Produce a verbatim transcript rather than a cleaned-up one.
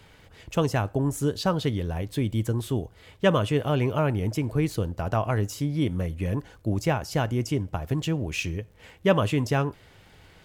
创下公司上市以来最低增速。亚马逊二零二二年净亏损达到二十七亿美元，股价下跌近百分之五十。亚马逊将